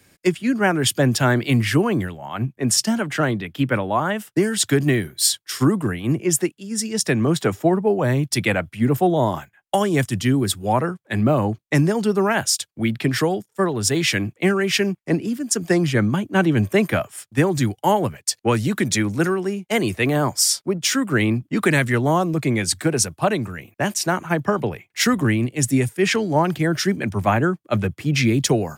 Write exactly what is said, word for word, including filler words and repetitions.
If you'd rather spend time enjoying your lawn instead of trying to keep it alive, there's good news. TruGreen is the easiest and most affordable way to get a beautiful lawn. All you have to do is water and mow, and they'll do the rest. Weed control, fertilization, aeration, and even some things you might not even think of. They'll do all of it, while you can do literally anything else. With TruGreen, you can have your lawn looking as good as a putting green. That's not hyperbole. TruGreen is the official lawn care treatment provider of the P G A Tour.